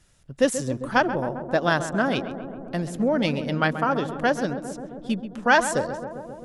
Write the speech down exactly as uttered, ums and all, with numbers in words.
But this is incredible, that last night, and this morning in my father's presence, he presses